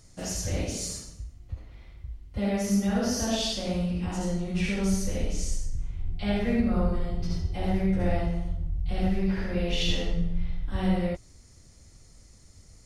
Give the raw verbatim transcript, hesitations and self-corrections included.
of space. There is no such thing as a neutral space. Every moment, every breath, every creation, either